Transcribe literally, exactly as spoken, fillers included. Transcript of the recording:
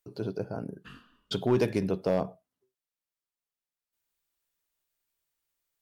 että se tehdään. Se kuitenkin tota,